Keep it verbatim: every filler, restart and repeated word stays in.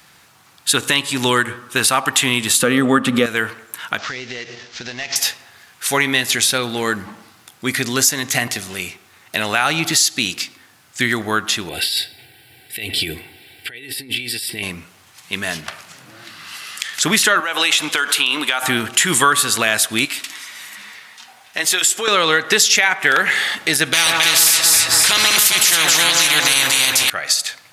So thank you, Lord, for this opportunity to study your word together. I pray that for the next forty minutes or so, Lord, we could listen attentively and allow you to speak through your word to us. Thank you. Pray this in Jesus' name. Amen. So we started Revelation thirteen. We got through two verses last week. And so, spoiler alert, this chapter is about this coming future world leader named the Antichrist.